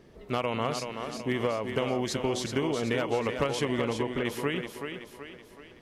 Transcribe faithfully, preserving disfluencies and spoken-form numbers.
Not on us. We've uh, done what we're supposed to do, and they have all the pressure. We're going to go play free.